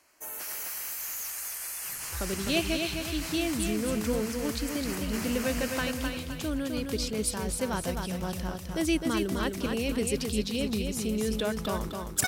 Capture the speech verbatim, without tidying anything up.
खबर ये है कि ये ज़ीनो ड्रोन्स वो चीजें नहीं डिलीवर कर पाएंगे जो उन्होंने पिछले साल से वादा किया हुआ था। मज़ीद मालूमात के लिए विजिट कीजिए B B C news dot com.